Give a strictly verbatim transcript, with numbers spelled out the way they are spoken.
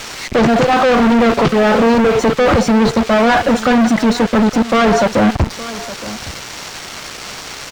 Esaterako eguneroko beharrei lotzeko ezinbestekoa da euskal instituzio politikoa izatea.